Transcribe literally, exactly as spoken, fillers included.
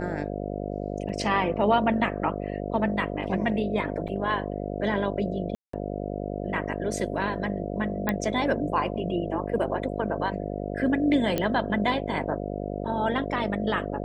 มาก ใช่ เพราะว่ามันหนักเนาะ พอมันหนักเนี่ย คมั่น มันะ ดีอย่างตรงที่ว่า เวลาเราไปยิง ที่ หนักอะ รู้สึกว่ามัน มัน มันจะได้แบบ ไวบ์ ดี ๆ เนาะ คือแบบว่าทุกคนแบบว่า อืม คือมันเหนื่อยแล้วแบบมันได้แต่แบบ พอร่างกายมันหลั่งแบบ